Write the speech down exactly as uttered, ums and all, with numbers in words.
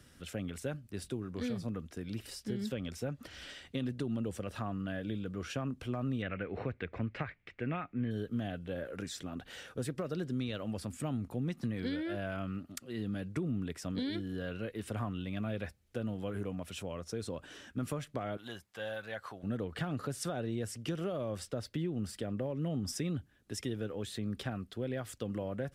fängelse. Det är storebrorsan mm. som dömt till livstidsfängelse. Mm. Enligt domen då för att han, lillebrorsan, planerade och skötte kontakterna med, med Ryssland. Och jag ska prata lite mer om vad som framkommit nu mm. eh, i och med dom liksom, mm. i, i förhandlingarna i rätten och vad, hur de har försvarat sig och så. Men först bara lite reaktioner då. Kanske Sveriges grövsta spionskandal någonsin. Det skriver Oisin Cantwell i Aftonbladet.